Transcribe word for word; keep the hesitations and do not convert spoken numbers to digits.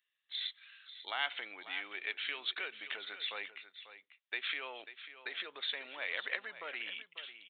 laughing with you, it feels good because it's like they feel they feel the same way. Every, everybody